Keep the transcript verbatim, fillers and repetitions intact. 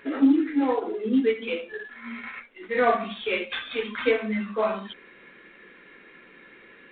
uniknął niby nie zrobi się czymś ciemnym kątem.